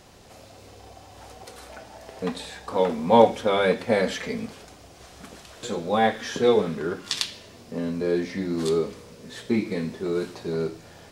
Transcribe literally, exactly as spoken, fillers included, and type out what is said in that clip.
It's called multitasking. It's a wax cylinder, and as you uh, speak into it, uh,